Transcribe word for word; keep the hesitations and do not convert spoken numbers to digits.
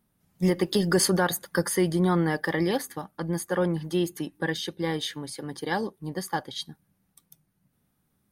Для таких государств, как Соединенное Королевство, односторонних действий по расщепляющемуся материалу недостаточно.